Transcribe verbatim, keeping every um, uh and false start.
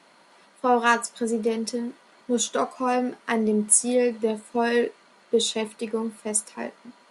Frau Ratspräsidentin, muss Stockholm an dem Ziel der Vollbeschäftigung festhalten.